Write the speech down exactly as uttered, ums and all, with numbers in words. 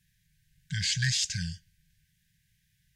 Geschlechter.